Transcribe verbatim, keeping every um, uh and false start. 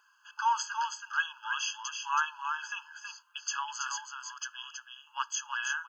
The constant brainwash into buying new things. It tells us what to be, what to wear,